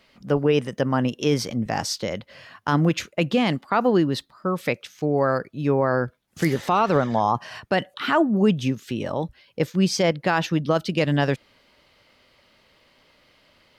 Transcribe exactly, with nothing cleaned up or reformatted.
the way that the money is invested, um, which again, probably was perfect for your for your father-in-law. But how would you feel if we said, gosh, we'd love to get another